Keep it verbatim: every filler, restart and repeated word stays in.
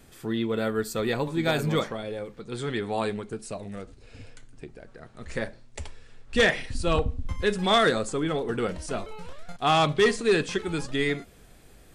free, whatever. So yeah, hopefully you guys enjoy. Try it out, but there's gonna be a volume with it, so I'm gonna take that down. Okay. Okay, so it's Mario, so we know what we're doing. So, um, basically the trick of this game